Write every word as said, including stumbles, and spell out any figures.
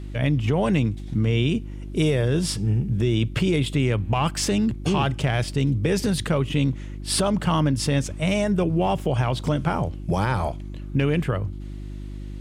And joining me is mm-hmm. the P H D of boxing, mm. podcasting, business coaching, some common sense, and the Waffle House, Clint Powell. Wow. New intro.